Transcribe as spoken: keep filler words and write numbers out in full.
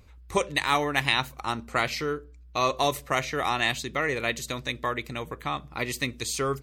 put an hour and a half on pressure uh, of pressure on Ashley Barty that I just don't think Barty can overcome. I just think the serve